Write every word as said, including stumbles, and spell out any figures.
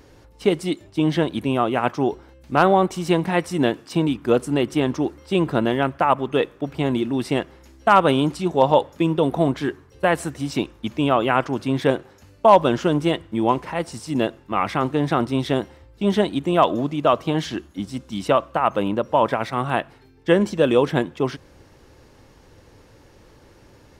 切记精神一定要压住。蛮王提前开技能，清理格子内建筑，尽可能让大部队不偏离路线。大本营激活后，冰冻控制。再次提醒，一定要压住金身。爆本瞬间，女王开启技能，马上跟上金身。金身一定要无敌到天使，以及抵消大本营的爆炸伤害。整体的流程就是。